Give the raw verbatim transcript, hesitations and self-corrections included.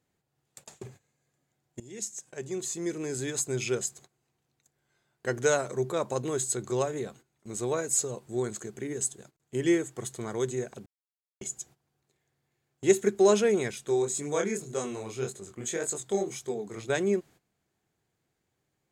Есть один всемирно известный жест, когда рука подносится к голове, называется воинское приветствие, или в простонародье «отдать честь». Есть предположение, что символизм данного жеста заключается в том, что гражданин